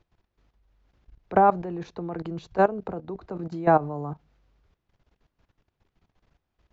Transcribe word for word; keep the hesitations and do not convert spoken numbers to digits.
правда ли что моргенштерн продуктов дьявола